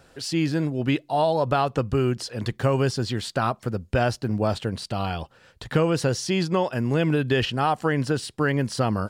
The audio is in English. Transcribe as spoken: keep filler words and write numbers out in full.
season will be all about the boots, and Tecovas is your stop for the best in Western style. Tecovas has seasonal and limited edition offerings this spring and summer,